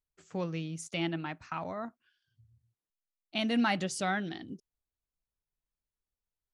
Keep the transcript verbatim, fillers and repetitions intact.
fully stand in my power and in my discernment.